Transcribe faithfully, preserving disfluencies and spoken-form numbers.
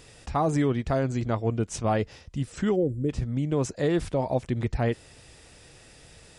Tasio, die teilen sich nach Runde zwei die Führung mit minus elf, doch auf dem geteilten